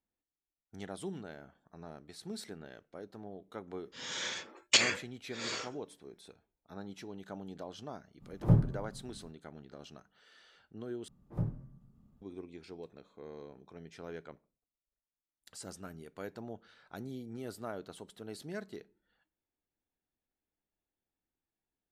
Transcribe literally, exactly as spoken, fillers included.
неразумная, она бессмысленная, поэтому как бы она вообще ничем не руководствуется. Она ничего никому не должна, и поэтому придавать смысл никому не должна. Но и у других животных, кроме человека, сознание. Поэтому они не знают о собственной смерти,